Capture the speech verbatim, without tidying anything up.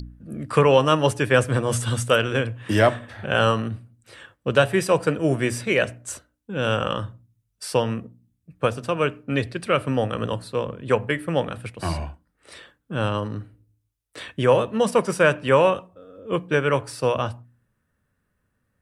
corona måste ju finnas med någonstans där, eller hur? Japp. Um, och där finns också en ovisshet uh, som på ett sätt har varit nyttigt tror jag för många, men också jobbig för många förstås. Ja. Um, jag måste också säga att jag upplever också att